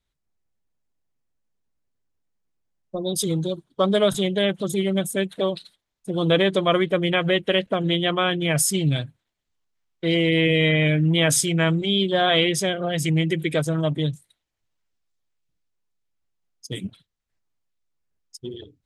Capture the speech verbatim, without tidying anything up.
Cuando, el siguiente, cuando los siguientes es posible un efecto secundario de tomar vitamina B tres, también llamada niacina. Eh, niacinamida es enrojecimiento y picazón en la piel. Sí, sí.